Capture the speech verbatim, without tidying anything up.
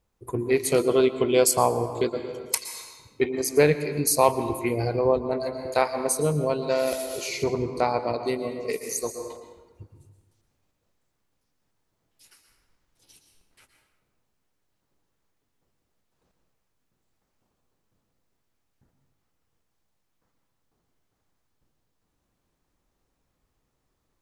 كلية صيدلة دي كلية صعبة وكده. بالنسبة لك إيه الصعب اللي فيها؟ هل هو المنهج بتاعها مثلا ولا الشغل بتاعها بعدين ولا إيه بالظبط؟